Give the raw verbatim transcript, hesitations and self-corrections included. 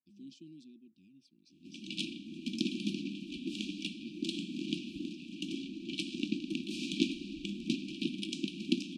The first one was a little bit darker for us.